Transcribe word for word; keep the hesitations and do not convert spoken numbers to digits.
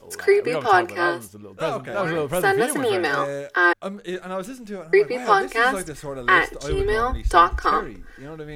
It's creepy podcast. That. That, oh, okay. that was a little present. Send us an email uh, at um, and I was listening to it, creepypodcast like, wow, like sort of at gmail dot com. You know what I mean?